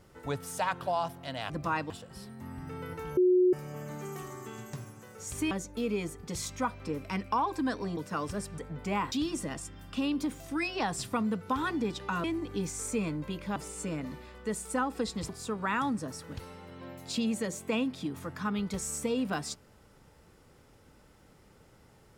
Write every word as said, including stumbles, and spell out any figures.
with sackcloth and ashes. The Bible says. Because it is destructive and ultimately tells us death. Jesus came to free us from the bondage of sin is sin because of sin, the selfishness that surrounds us with. Jesus, thank you for coming to save us.